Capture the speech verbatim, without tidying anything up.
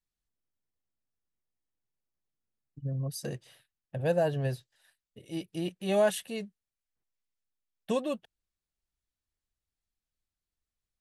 Eu não sei. É verdade mesmo. E, e, e eu acho que tudo